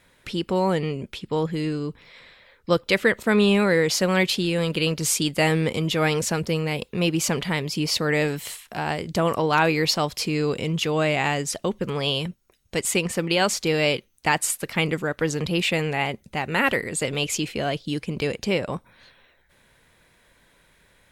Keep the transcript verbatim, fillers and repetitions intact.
people and people who look different from you or similar to you, and getting to see them enjoying something that maybe sometimes you sort of uh, don't allow yourself to enjoy as openly, but seeing somebody else do it, that's the kind of representation that, that matters. It makes you feel like you can do it too.